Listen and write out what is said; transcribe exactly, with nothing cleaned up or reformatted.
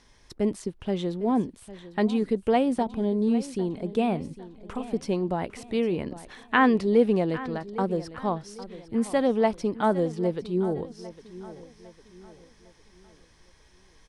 expensive pleasures once, and you could blaze up on a new scene again, profiting by experience and living a little at others' cost, instead of letting others live at yours.